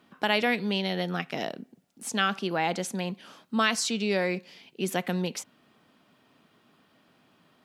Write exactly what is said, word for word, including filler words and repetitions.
but I don't mean it in like a snarky way. I just mean my studio is like a mix.